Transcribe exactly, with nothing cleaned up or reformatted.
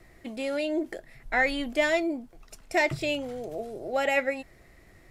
Doing? Are you done touching whatever you